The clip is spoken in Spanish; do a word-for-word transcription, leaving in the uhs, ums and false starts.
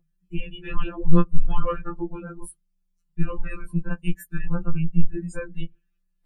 Ni veo la uno, no lo haré tampoco la dos, pero me resulta extremadamente interesante.